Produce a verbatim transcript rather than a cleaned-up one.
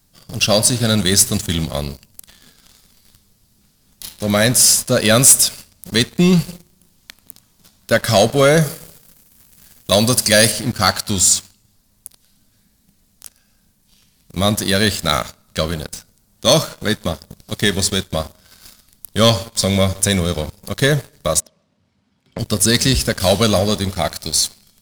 und schaut sich einen Westernfilm an. Da meint der Ernst Wetten, der Cowboy landet gleich im Kaktus. Meint Erich, nein, glaube ich nicht. Doch, wett mal. Okay, was wett mal? Ja, sagen wir zehn Euro. Okay, passt. Und tatsächlich, der Cowboy landet im Kaktus.